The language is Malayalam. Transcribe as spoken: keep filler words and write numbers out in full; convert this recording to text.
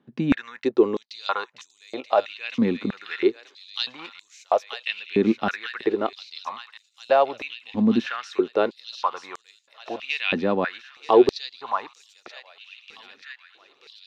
ആയിരത്തി ഇരുന്നൂറ്റി തൊണ്ണൂറ്റി ആറ് ജൂലൈയിൽ അധികാരമേൽക്കുന്നതുവരെ അലി ഖുർഷാദ് എന്ന പേരിൽ അറിയപ്പെട്ടിരുന്ന അദ്ദേഹം അലാവുദ്ദീൻ മുഹമ്മദ് ഷാ സുൽത്താൻ എന്ന പദവിയോടെ പുതിയ രാജാവായി ഔപചാരികമായി പ്രഖ്യാപിച്ചു.